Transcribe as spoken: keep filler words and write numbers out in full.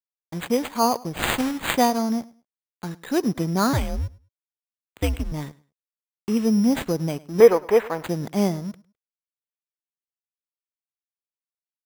and his heart was so set on it, I couldn't deny him, thinking that even this would make little difference in the end.